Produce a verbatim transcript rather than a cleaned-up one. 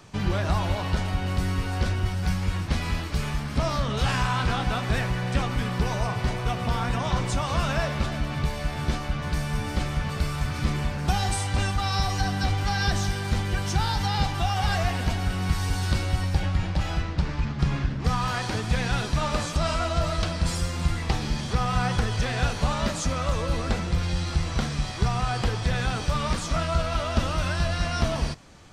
Well, the land of the victim before the final time. First of all, let the flesh control the mind. Ride the devil's road. Ride the devil's road. Ride the devil's road.